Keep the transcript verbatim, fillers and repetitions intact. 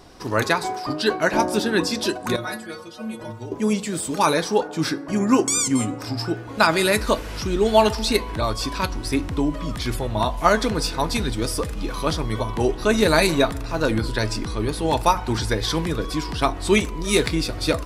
主玩家所熟知，而它自身的机制也完全和生命挂钩。用一句俗话来说，就是又肉又有输出。纳维莱特水龙王的出现，让其他主 C 都避之锋芒。而这么强劲的角色也和生命挂钩，和叶兰一样，他的元素战技和元素爆发都是在生命的基础上，所以你也可以想象，